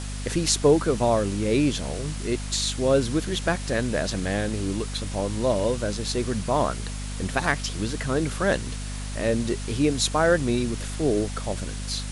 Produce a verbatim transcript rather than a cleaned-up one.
If he spoke of our liaison, it was with respect and as a man who looks upon love as a sacred bond. In fact, he was a kind friend, and he inspired me with full confidence.